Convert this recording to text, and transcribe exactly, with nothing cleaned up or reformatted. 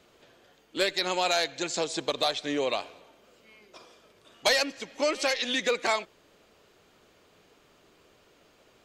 लेकिन हमारा एक जलसा उससे बर्दाश्त नहीं हो रहा। भाई हम कौन सा इलीगल काम